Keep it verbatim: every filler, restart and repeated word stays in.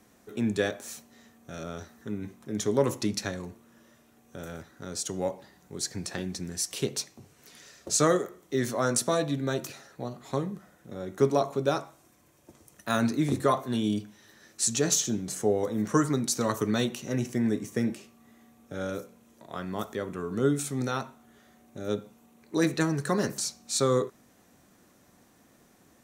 in depth uh, and into a lot of detail uh, as to what was contained in this kit. So, if I inspired you to make one at home, uh, good luck with that. And if you've got any suggestions for improvements that I could make, anything that you think uh, I might be able to remove from that, uh, leave it down in the comments. So